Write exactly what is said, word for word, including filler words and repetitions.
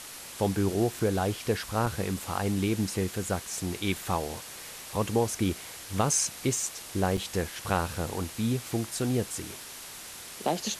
Vom Büro für leichte Sprache im Verein Lebenshilfe Sachsen e V Frau Dmowski, was ist leichte Sprache und wie funktioniert sie? Leichte